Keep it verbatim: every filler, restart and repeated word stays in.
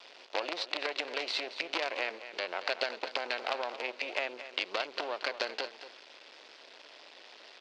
Polis Diraja Malaysia P D R M dan Angkatan Pertahanan Awam A P M dibantu Angkatan Ter